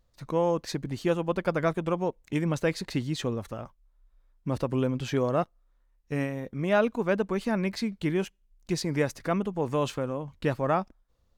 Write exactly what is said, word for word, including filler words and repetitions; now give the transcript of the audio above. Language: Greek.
της επιτυχίας, οπότε κατά κάποιο τρόπο ήδη μας τα έχεις εξηγήσει όλα αυτά με αυτά που λέμε τόση ώρα. Ε, μία άλλη κουβέντα που έχει ανοίξει κυρίως και συνδυαστικά με το ποδόσφαιρο και αφορά